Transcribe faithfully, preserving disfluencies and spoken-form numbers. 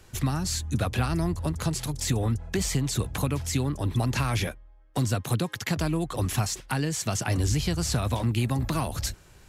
Maß über Planung und Konstruktion bis hin zur Produktion und Montage. Unser Produktkatalog umfasst alles, was eine sichere Serverumgebung braucht.